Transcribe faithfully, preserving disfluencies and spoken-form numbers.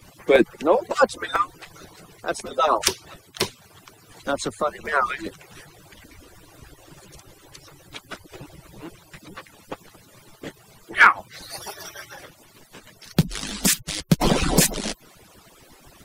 But no bugs, meow. That's the doll. That's a funny meow, isn't it? Meow.